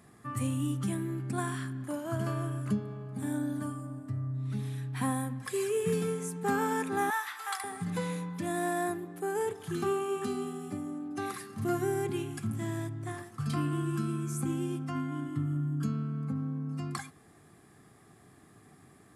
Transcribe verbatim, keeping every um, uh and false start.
Detik yang telah berlalu habis perlahan dan pergi, pedih tetap di sini.